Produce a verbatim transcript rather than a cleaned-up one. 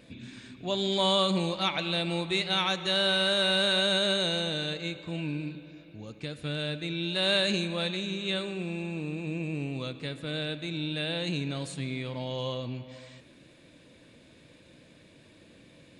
والله أعلم بأعدائكم وكفى بالله وليا وكفى بالله نصيرا